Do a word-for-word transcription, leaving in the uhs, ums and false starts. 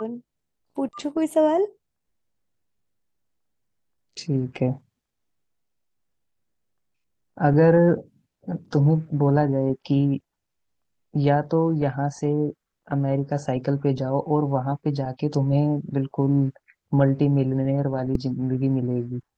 पूछो कोई सवाल। ठीक है। अगर तुम्हें बोला जाए कि या तो यहाँ से अमेरिका साइकिल पे जाओ और वहां पे जाके तुम्हें बिल्कुल मल्टी मिलियनेयर वाली जिंदगी मिलेगी,